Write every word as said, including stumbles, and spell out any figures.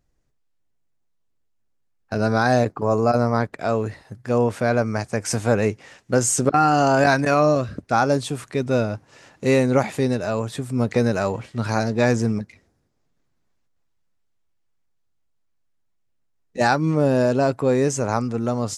انا معاك والله، انا معاك قوي. الجو فعلا محتاج سفرية. بس بقى يعني اه تعال نشوف كده. ايه نروح فين الاول؟ شوف المكان الاول، نخ- نجهز المكان. يا عم لا كويسة الحمد لله.